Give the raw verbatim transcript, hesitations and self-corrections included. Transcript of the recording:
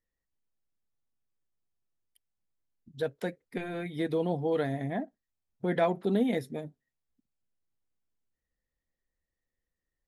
जब तक अ, ये दोनों हो रहे हैं, कोई डाउट तो नहीं है इसमें?